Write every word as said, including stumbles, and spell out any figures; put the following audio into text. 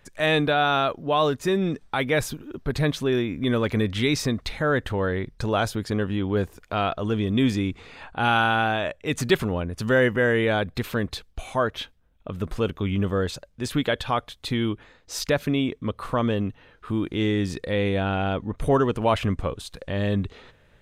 And uh, while it's in, I guess, potentially, you know, like an adjacent territory to last week's interview with uh, Olivia Nuzzi, uh, it's a different one. It's a very, very uh, different part of the political universe. This week I talked to Stephanie McCrummen, who is a uh, reporter with the Washington Post. And